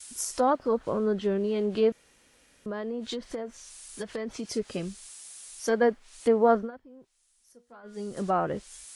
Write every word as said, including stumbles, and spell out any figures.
start off on the journey and gave money just as the fancy took him, so that there was nothing surprising about it.